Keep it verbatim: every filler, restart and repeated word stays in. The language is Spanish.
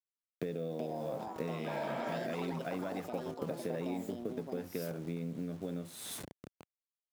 pero eh, hay, hay varias cosas por hacer ahí, incluso te puedes quedar bien unos buenos